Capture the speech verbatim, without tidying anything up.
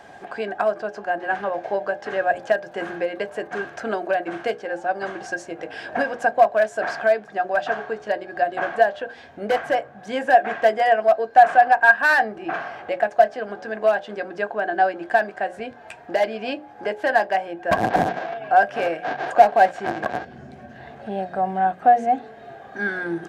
Queen aho tuba tuganira nk'abakobwa tureba icyaduteza imbere ndetse tunongurana ibitekerezo hamwe muri societe. Mwibutsa ko wakora subscribe kugira ngo ubashe gukurikirana ibiganiro byacu ndetse byiza bitagererwa utasanga ahandi. Reka twakire umutumirwa wacu ngiye mugiye kubana nawe ni Kamikazi, Ndariri ndetse na Gaheta. Okay, twakwakiriye. Yego murakoze. Mm,